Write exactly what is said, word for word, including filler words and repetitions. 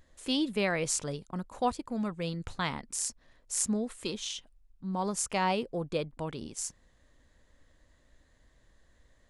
feed variously on aquatic or marine plants, small fish, molluscae or dead bodies.